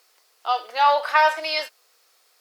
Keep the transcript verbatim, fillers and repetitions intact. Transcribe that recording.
Oh, no, Kyle's gonna use